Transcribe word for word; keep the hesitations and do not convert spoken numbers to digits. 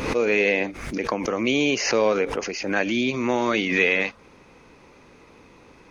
de, de compromiso, de profesionalismo y de